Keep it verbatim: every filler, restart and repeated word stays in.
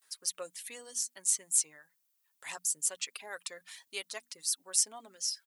was both fearless and sincere. Perhaps in such a character, the adjectives were synonymous.